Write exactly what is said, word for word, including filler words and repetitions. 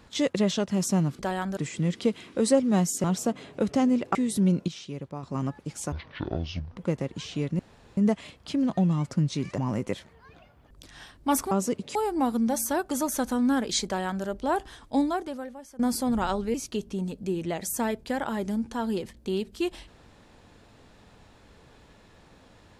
Rəşad Həsənov dayandı. Düşünür ki, özəl müəssisələrsə ötən il iki yüz min iş yeri bağlanıb. İqtisad bu qədər iş yerinin iki min on altıncı ildə mal edir. Moskva ayırmağındasa qızıl satanlar işi dayandırıblar. Onlar devalvasiyadan sonra alveris getdiyini deyirlər. Sahibkar Aydın Tağıyev deyib ki,